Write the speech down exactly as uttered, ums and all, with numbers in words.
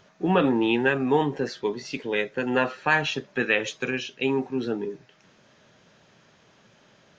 Uma menina monta sua bicicleta na faixa de pedestres em um cruzamento.